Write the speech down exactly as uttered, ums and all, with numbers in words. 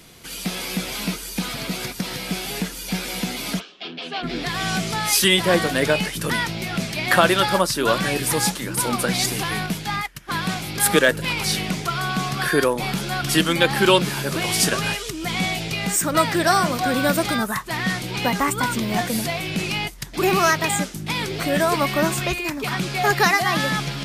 死にたいと願った人に仮の魂を与える組織が存在している。作られた魂、クローンは自分がクローンであることを知らない。そのクローンを取り除くのが私たちの役目。でも私クローンを殺すべきなのかわからないよ。